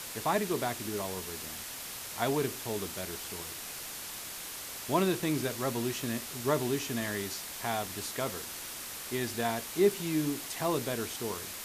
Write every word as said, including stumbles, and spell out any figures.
If I had to go back and do it all over again, I would have told a better story. One of the things that revolution, revolutionaries have discovered is that if you tell a better story,